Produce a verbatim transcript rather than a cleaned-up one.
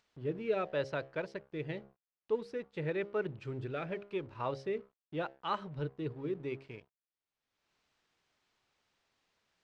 यदि आप ऐसा कर सकते हैं, तो उसे चेहरे पर झुंझलाहट के भाव से या आह भरते हुए देखें।